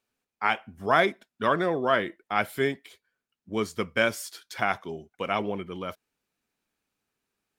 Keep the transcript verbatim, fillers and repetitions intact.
I Wright, Darnell Wright, I think was the best tackle, but I wanted the left.